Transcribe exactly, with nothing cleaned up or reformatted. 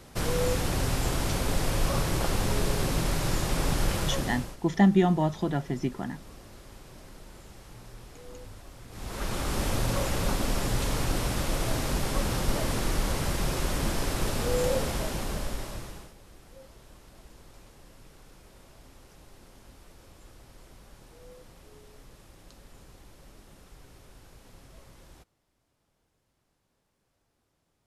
شدن. گفتم بیام باهات خداحافظی کنم.